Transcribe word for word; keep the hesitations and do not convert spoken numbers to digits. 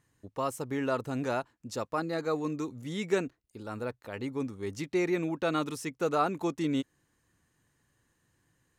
ಉಪಾಸ ಬೀಳ್ಲಾರ್ದ್ಹಂಗ ಜಪಾನ್ಯಾಗ ಒಂದ್ ವೀಗನ್ ಇಲ್ಲಂದ್ರ ಕಡೀಗೊಂದ್ ವೆಜಿಟೇರಿಯನ್ ಊಟನಾದ್ರೂ ಸಿಗ್ತದ ಅನ್ಕೋತೀನಿ.